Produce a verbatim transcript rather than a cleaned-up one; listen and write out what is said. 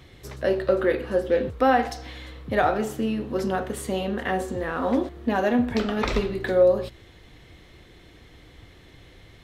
like a great husband, but it obviously was not the same as now. Now that I'm pregnant with baby girl,